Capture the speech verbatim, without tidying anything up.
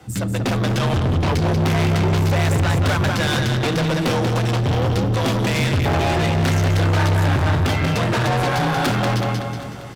Something coming on, okay, fast like Ramadan. You never know when it's all gone, man.